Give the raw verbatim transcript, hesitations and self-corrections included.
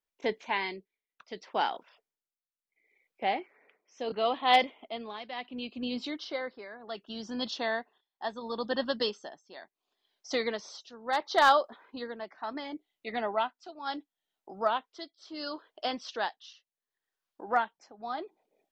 to ten to twelve. Okay, so go ahead and lie back, and you can use your chair here, like using the chair as a little bit of a basis here. So you're going to stretch out, you're going to come in, you're going to rock to one, rock to two, and stretch. Rock to one,